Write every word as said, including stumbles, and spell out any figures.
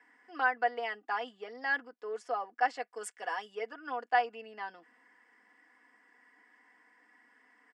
ಮಾಡ್ಬಲ್ಲೆ ಅಂತ ಎಲ್ಲಾರ್ಗೂ ತೋರ್ಸೋ ಅವಕಾಶಕ್ಕೋಸ್ಕರ ಎದುರು ನೋಡ್ತಾ ಇದ್ದೀನಿ ನಾನು.